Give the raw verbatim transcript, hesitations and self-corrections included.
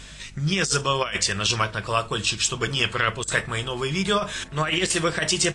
Не забывайте нажимать на колокольчик, чтобы не пропускать мои новые видео. Ну а если вы хотите